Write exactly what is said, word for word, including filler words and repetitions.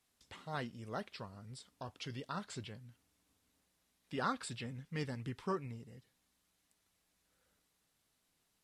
pi electrons up to the oxygen. The oxygen may then be protonated.